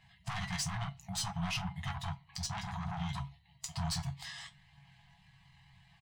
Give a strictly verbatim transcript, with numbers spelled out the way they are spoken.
Tajnika i snaga u svom ponašanju i kako to smatrate da drugi ljudi to osjete.